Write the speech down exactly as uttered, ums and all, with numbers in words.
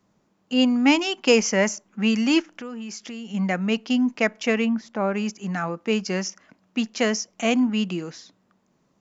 In many cases, we live through history in the making, capturing stories in our pages, pictures and videos.